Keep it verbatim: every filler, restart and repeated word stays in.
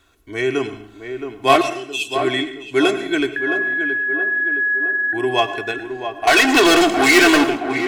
மேலும் மேலும் வளர்ச்சிகளில் விலங்குகளுக்கு விலங்குகளுக்கு விலங்குகளுக்கு உருவாக்குதல் அழிந்து வரும் உயிரினங்கள்